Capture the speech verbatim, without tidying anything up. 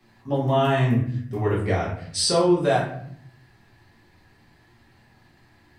malign the word of God, so that